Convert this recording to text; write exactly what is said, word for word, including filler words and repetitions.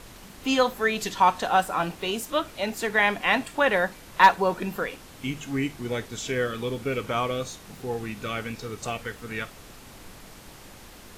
Feel free to talk to us on Facebook, Instagram, and Twitter at Woken Free. Each week, we like to share a little bit about us before we dive into the topic for the episode.